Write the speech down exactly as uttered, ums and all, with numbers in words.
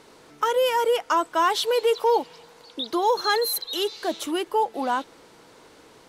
अरे अरे आकाश में देखो, दो हंस एक कछुए को उड़ा